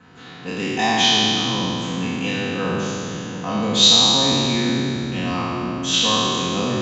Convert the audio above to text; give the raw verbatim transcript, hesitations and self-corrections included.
the action of the inner earth. I'm going to stop right here and I'll start with another